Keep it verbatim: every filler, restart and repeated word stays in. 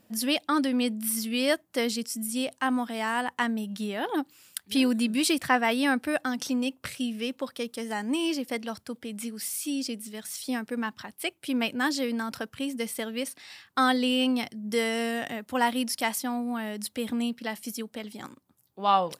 Graduée en deux mille dix-huit, j'ai étudié à Montréal, à McGill. Puis au début, j'ai travaillé un peu en clinique privée pour quelques années. J'ai fait de l'orthopédie aussi. J'ai diversifié un peu ma pratique. Puis maintenant, j'ai une entreprise de services en ligne de, euh, pour la rééducation euh, du périnée puis la physio-pelvienne. Wow!